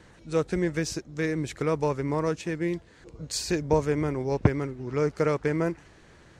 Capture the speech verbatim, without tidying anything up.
ذاتمی و مشکلات باوی ما را چه بین باوی من و باوی من و لای کرا من